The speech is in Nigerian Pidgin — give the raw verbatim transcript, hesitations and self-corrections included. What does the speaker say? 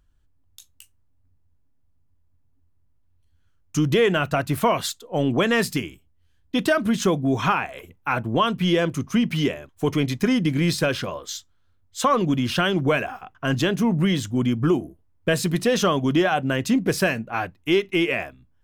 Today na thirty-first on Wednesday. The temperature go high at one p m to three p m for twenty-three degrees Celsius. Sun go dey shine weather and gentle breeze go dey blow. Precipitation go dey at nineteen percent at eight a m